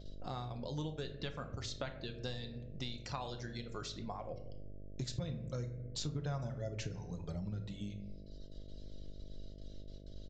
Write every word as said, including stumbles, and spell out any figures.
um, a little bit different perspective than the college or university model. Explain, like, so go down that rabbit trail a little bit. I'm going to de...